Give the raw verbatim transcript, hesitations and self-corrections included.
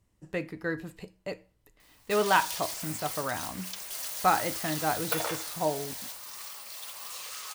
big group of people. There were laptops and stuff around, but it turns out it was just this whole